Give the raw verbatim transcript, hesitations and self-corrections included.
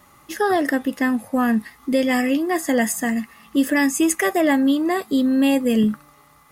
Hijo del capitán Juan de la Reina Salazar y Francisca de la Mina y Medel.